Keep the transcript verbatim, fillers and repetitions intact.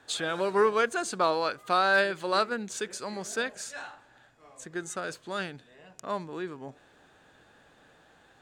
Yeah, what, what's this about? What, five eleven, six, almost six? It's a good-sized plane. Unbelievable.